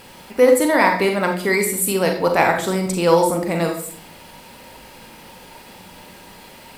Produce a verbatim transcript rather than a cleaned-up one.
that it's interactive, and I'm curious to see like what that actually entails and kind of